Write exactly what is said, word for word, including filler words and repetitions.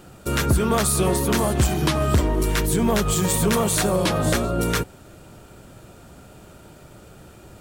Too much sauce, too much juice, too much juice, too much sauce.